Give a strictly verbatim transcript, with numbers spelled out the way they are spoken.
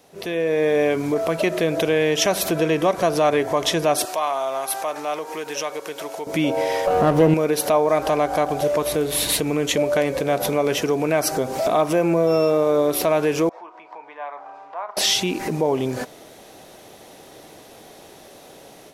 Pachet între șase sute de lei doar cazare cu acces la spa, la spa, la locurile de joacă pentru copii. Avem restaurant la cap unde se poate să se mănânce mâncare internațională și românească. Avem uh, sala de jocuri, ping-pong, biliard și bowling.